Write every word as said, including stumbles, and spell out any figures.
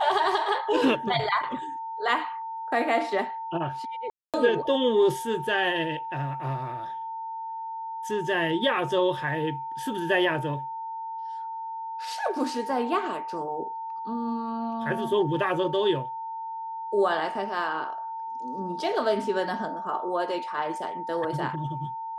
来来来，快开始。啊，这个动物是在啊啊、是在亚洲还是不是在亚洲？是不是在亚洲？嗯，还是说五大洲都有？我来看看啊。你这个问题问的很好，我得查一下，你等我一下。